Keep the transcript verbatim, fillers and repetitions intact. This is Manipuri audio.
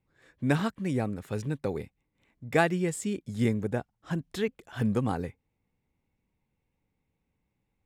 ꯅꯍꯥꯛꯅ ꯌꯥꯝꯅ ꯐꯖꯅ ꯇꯧꯋꯦ꯫ ꯒꯥꯔꯤ ꯑꯁꯤ ꯌꯦꯡꯕꯗ ꯍꯟꯇ꯭ꯔꯤꯛ-ꯍꯟꯕ ꯃꯥꯜꯂꯦ!